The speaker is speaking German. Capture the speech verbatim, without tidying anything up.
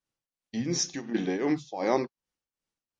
Dienstjubiläum feiern.